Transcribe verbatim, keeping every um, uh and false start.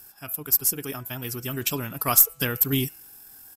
have focused specifically on families with younger children across their three